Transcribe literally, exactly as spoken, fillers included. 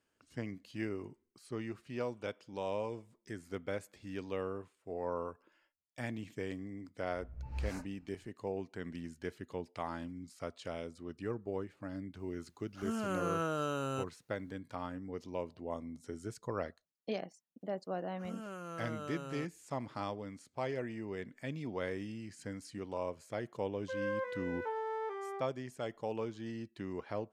Thank you. So you feel that love is the best healer for anything that can be difficult in these difficult times, such as with your boyfriend who is good listener or spending time with loved ones. Is this correct? Yes, that's what I mean. And did this somehow inspire you in any way, since you love psychology, to study psychology to help